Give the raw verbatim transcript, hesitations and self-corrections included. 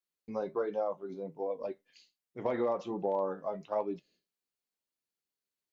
Like right now, for example, like if I go out to a bar, I'm probably